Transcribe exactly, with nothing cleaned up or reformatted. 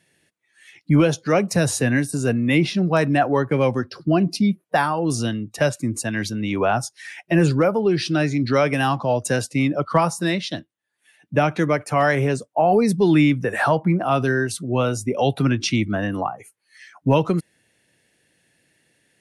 U S Drug Test Centers is a nationwide network of over twenty thousand testing centers in the U S and is revolutionizing drug and alcohol testing across the nation. Doctor Bakhtari has always believed that helping others was the ultimate achievement in life. Welcome.